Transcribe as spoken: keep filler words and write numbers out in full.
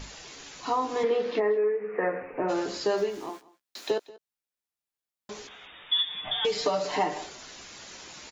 How many calories does a serving of stir fry sauce have?